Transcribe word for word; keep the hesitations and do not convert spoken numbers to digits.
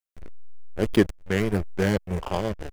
That gets main event Muhammad.